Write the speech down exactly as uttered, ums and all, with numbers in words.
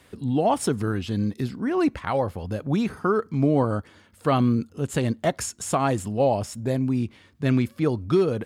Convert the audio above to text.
Loss aversion is really powerful, that we hurt more from, let's say, an X size loss than we than we feel good